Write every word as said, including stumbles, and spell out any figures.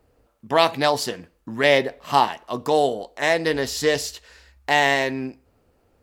Brock Nelson, red hot. A goal and an assist. And